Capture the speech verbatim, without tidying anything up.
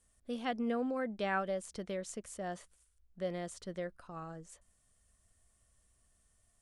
They had no more doubt as to their success than as to their cause.